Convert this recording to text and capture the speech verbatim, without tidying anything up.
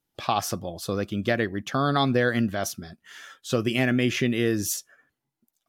possible so they can get a return on their investment. So the animation is